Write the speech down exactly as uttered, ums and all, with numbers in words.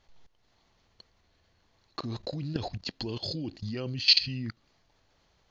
какой нахуй теплоход ямщик